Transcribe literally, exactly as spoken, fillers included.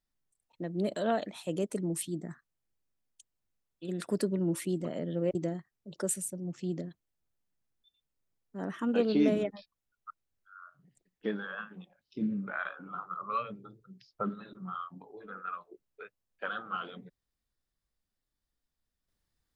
احنا بنقرا الحاجات المفيدة، الكتب المفيدة، الرواية، القصص المفيدة. الحمد لله أكيد يعني. كده يعني، أكيد بقى اللي هنقراه الناس بتستفاد منه. بقول أنا لو الكلام مع